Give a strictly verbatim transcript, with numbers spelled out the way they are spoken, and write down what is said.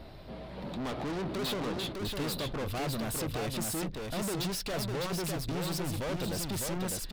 Uma coisa impressionante, o texto aprovado na C T F C ainda diz que as bordas e pisos em volta das piscinas